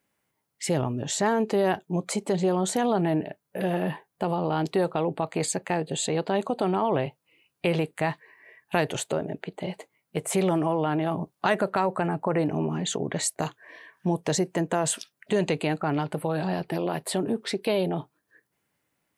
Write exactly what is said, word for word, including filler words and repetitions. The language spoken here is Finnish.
Siellä on myös sääntöjä, mutta sitten siellä on sellainen ö, tavallaan työkalupakissa käytössä, jota ei kotona ole, eli rajoitustoimenpiteet. Et silloin ollaan jo aika kaukana kodinomaisuudesta, mutta sitten taas työntekijän kannalta voi ajatella, että se on yksi keino